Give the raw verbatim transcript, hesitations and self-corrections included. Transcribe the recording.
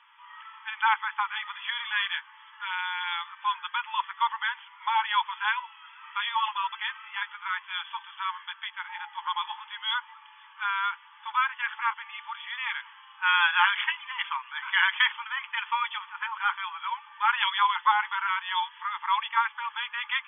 En naast mij staat een van de juryleden uh, van de Battle of the Coverbands, Mario van Zijl. Bij u allemaal bekend. Jij draait uh, 's ochtends samen met Pieter in het programma Ochtendhumeur. Uh, vanwaar dat jij gevraagd bent hier voor te jureren? Uh, daar heb ik geen idee van. Ik uh, kreeg van de week een telefoontje of ik dat heel graag wilde doen. Mario, jouw ervaring bij Radio Veronica speelt mee, denk ik.